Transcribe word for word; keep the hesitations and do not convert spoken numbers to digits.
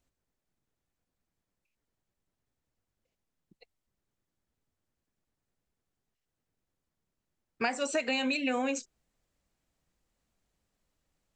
Mas você ganha milhões.